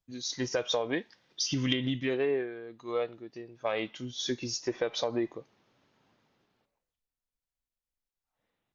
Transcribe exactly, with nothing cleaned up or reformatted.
de se laisser absorber, parce qu'il voulait libérer euh, Gohan, Goten, enfin et tous ceux qui s'étaient fait absorber quoi.